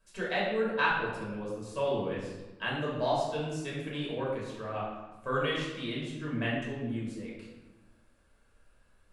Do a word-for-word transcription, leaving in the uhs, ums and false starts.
Mister Edward Appleton was the soloist, and the Boston Symphony Orchestra furnished the instrumental music.